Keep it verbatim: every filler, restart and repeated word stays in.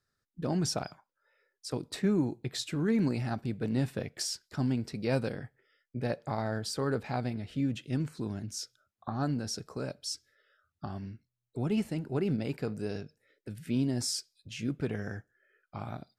domicile. So two extremely happy benefics coming together that are sort of having a huge influence on this eclipse. Um, what do you think? What do you make of the the Venus Jupiter uh,